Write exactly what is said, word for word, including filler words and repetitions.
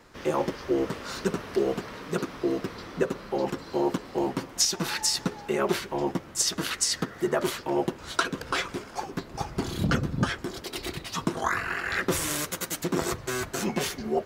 Whoop.